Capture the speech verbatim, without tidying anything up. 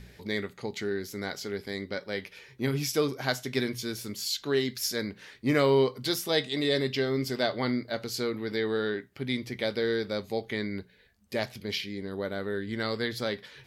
native cultures and that sort of thing, but like, you know, he still has to get into some scrapes, and, you know, just like Indiana Jones or that one episode where they were putting together the Vulcan death machine or whatever, you know, there's like